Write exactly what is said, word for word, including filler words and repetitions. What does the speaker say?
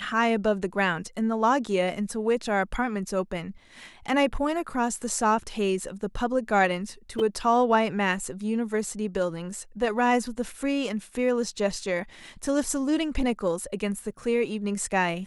high above the ground in the loggia into which our apartments open, and I point across the soft haze of the public gardens to a tall white mass of university buildings that rise with a free and fearless gesture to lift saluting pinnacles against the clear evening sky.